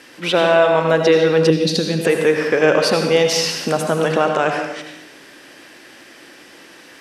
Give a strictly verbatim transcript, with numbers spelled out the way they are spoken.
że mam nadzieję, że będzie jeszcze więcej tych osiągnięć w następnych latach.